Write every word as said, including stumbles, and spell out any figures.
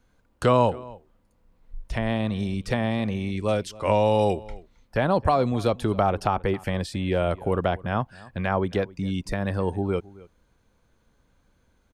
Go. Tanny, Tanny, let's go. Tannehill probably moves up to about a top eight fantasy uh, quarterback now. And now we get the Tannehill Julio.